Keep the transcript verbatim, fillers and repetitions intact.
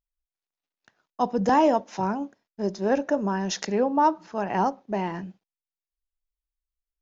Op 'e deiopfang wurdt wurke mei in skriuwmap foar elk bern.